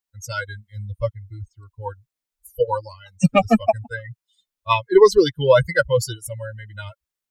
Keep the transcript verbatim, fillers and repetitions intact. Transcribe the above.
inside in, in the fucking booth to record four lines of this fucking thing. Um, it was really cool. I think I posted it somewhere, maybe not.